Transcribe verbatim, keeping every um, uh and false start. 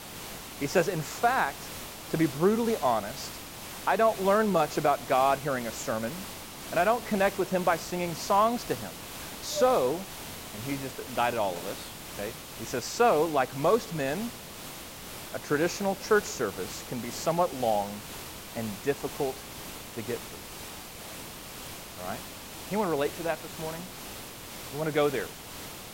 He says, in fact, to be brutally honest, I don't learn much about God hearing a sermon, and I don't connect with him by singing songs to him. So, and he just indicted all of us, okay? He says, so, like most men, a traditional church service can be somewhat long and difficult to get through. All right? You want to relate to that this morning? You want to go there?